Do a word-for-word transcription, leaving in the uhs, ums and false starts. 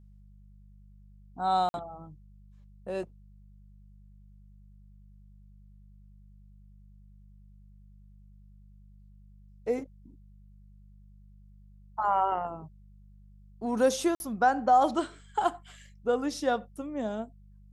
Aa, evet. E, aa, uğraşıyorsun. Ben daldım. Dalış yaptım ya.